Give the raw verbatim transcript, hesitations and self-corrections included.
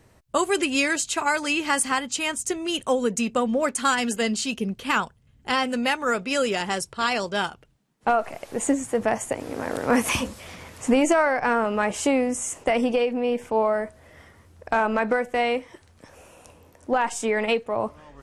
Over the years, Charlie has had a chance to meet Oladipo more times than she can count, and the memorabilia has piled up. Okay, this is the best thing in my room, I think. So these are um, my shoes that he gave me for uh, my birthday last year in April.